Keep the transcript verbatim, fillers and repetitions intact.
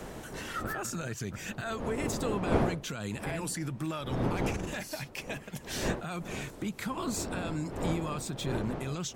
Fascinating. Uh, we're here to talk about Rig Train. Can and you all see the blood on the I can. I can. Um, because um, you are such an illustrious